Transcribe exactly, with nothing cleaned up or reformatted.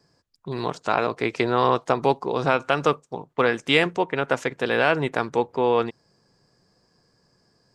Inmortal, ok, que no tampoco, o sea, tanto po- por el tiempo, que no te afecte la edad, ni tampoco